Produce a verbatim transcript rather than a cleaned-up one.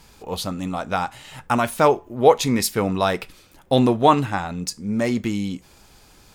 or something like that. And I felt watching this film like, on the one hand, maybe